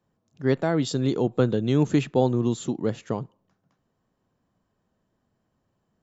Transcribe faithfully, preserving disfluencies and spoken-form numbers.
Greta recently opened a new Fishball Noodle Soup restaurant